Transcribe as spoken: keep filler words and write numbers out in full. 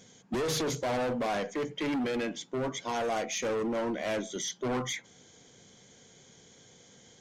This is followed by a fifteen-minute sports highlight show known as the Sports